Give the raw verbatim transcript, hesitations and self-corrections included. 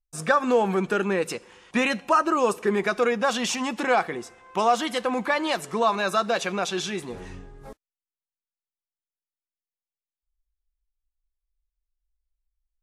с говном в интернете, перед подростками, которые даже еще не трахались. Положить этому конец – главная задача в нашей жизни.